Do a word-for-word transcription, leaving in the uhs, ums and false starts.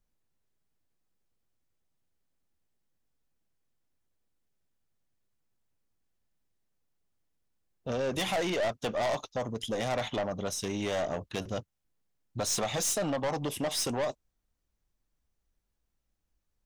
آه، دي حقيقة بتبقى أكتر، بتلاقيها رحلة مدرسية أو كده. بس بحس إن برضه في نفس الوقت